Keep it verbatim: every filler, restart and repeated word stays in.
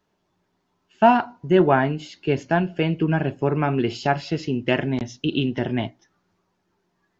Fa deu anys que estan fent una reforma amb les xarxes internes i internet.